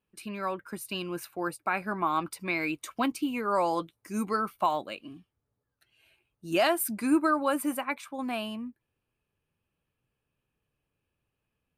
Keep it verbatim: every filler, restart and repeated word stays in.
seventeen-year-old Christine was forced by her mom to marry twenty-year-old Goober Falling. Yes, Goober was his actual name.